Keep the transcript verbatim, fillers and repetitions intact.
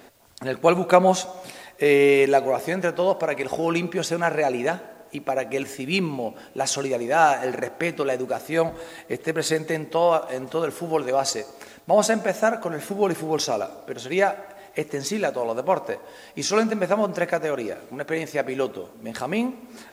en el cual buscamos eh, la colaboración entre todos para que el juego limpio sea una realidad y para que el civismo, la solidaridad, el respeto, la educación esté presente en todo, en todo el fútbol de base. Vamos a empezar con el fútbol y fútbol sala, pero sería extensible a todos los deportes. Y solamente empezamos en tres categorías, una experiencia piloto, Benjamín,